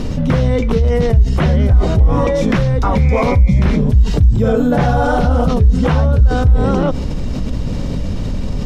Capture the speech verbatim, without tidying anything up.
Yeah, yeah, yeah. I want you, I want you. Your love, your love.